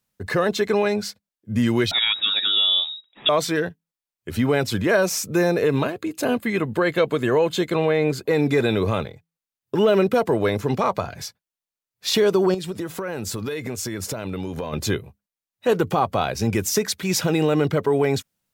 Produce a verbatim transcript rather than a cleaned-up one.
The current chicken wings? Do you wish saucier? If you answered yes, then it might be time for you to break up with your old chicken wings and get a new honey. Lemon pepper wing from Popeyes. Share the wings with your friends so they can see it's time to move on too. Head to Popeyes and get six-piece honey lemon pepper wings